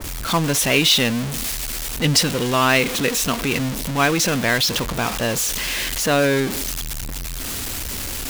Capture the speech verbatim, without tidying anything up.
conversation into the light. Let's not be in, why are we so embarrassed to talk about this? So